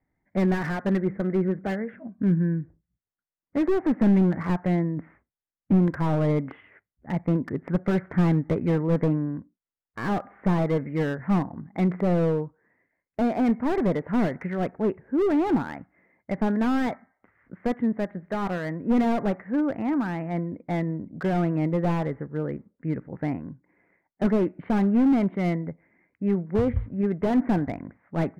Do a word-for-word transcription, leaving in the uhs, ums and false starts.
And that happened to be somebody who's biracial. Mm-hmm. There's also something that happens in college. I think it's the first time that you're living outside of your home. And so, and, and part of it is hard because you're like, wait, who am I? If I'm not such and such's daughter, and, you know, like, who am I? And, and growing into that is a really beautiful thing. Okay, Sean, you mentioned you wish you had done some things, like